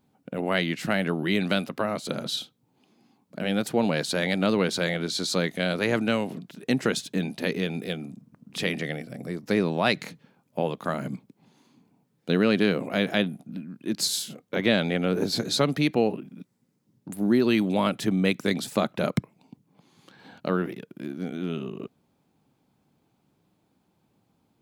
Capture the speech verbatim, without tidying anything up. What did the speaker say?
and why you're trying to reinvent the process. I mean, that's one way of saying it. Another way of saying it is just like uh, they have no interest in ta- in in changing anything. They they like all the crime. They really do. I, I it's again, you know, it's, some people really want to make things fucked up. Or uh,